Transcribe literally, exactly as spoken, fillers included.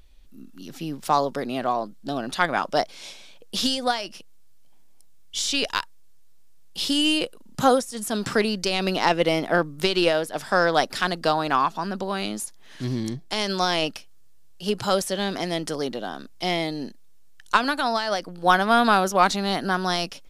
if you follow Brittany at all, know what I'm talking about. But he, like, she, he posted some pretty damning evidence or videos of her, like, kind of going off on the boys. Mm-hmm. And, like, he posted them and then deleted them. And I'm not going to lie, like, one of them, I was watching it and I'm like,